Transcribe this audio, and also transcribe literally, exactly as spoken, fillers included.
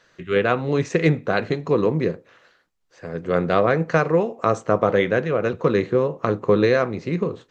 Yo era muy sedentario en Colombia. O sea, yo andaba en carro hasta para ir a llevar al colegio, al cole a mis hijos.